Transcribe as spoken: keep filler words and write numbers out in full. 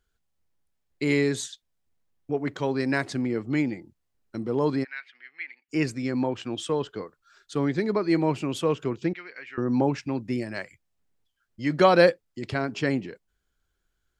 is what we call the anatomy of meaning. And below the anatomy of meaning is the emotional source code. So when you think about the emotional source code, think of it as your emotional D N A. You got it. You can't change it.